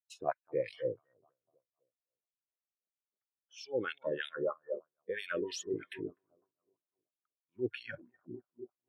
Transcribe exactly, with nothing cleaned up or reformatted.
Suomentaja Elina Lustig. Lukija